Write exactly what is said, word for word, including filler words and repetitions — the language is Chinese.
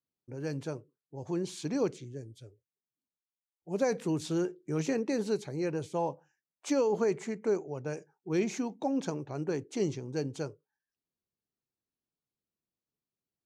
的认证，我分十六级认证。我在主持有线电视产业的时候，就会去对我的维修工程团队进行认证。